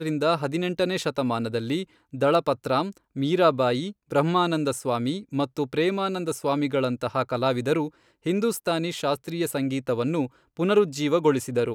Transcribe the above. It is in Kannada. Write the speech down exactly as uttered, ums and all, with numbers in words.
ರಿಂದ ಹದಿನೆಂಟನೇ ಶತಮಾನದಲ್ಲಿ ದಳಪತ್ರಾಂ, ಮೀರಾಬಾಯಿ, ಬ್ರಹ್ಮಾನಂದ ಸ್ವಾಮಿ ಮತ್ತು ಪ್ರೇಮಾನಂದ ಸ್ವಾಮಿಗಳಂತಹ ಕಲಾವಿದರು ಹಿಂದೂಸ್ತಾನಿ ಶಾಸ್ತ್ರೀಯ ಸಂಗೀತವನ್ನು ಪುನರುಜ್ಜೀವಗೊಳಿಸಿದರು.